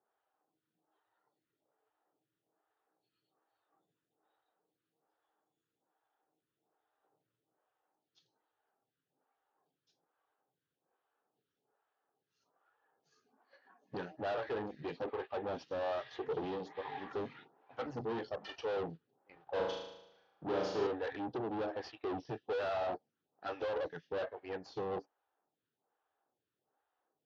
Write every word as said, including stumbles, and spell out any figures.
Bien, la verdad es que viajar por España está súper bien, súper bonito. Aparte se puede viajar mucho en, en coche. Yo hace, el, el último viaje así que hice fue a Andorra, que fue a comienzos